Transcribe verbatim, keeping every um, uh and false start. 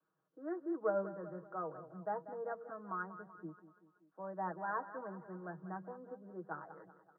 Here he rose as if going, and Beth made up her mind to speak, for that last arrangement left nothing to be desired.